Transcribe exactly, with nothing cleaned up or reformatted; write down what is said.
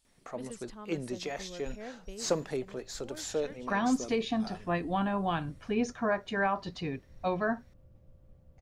problems with indigestion. Some people it sort of certainly Ground station them, to um, flight one oh one. Please correct your altitude. Over.